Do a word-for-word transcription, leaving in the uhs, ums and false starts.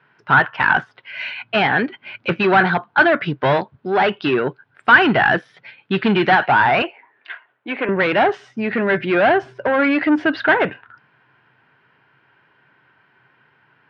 podcast. And if you want to help other people like you find us, you can do that by... You can rate us, you can review us, or you can subscribe.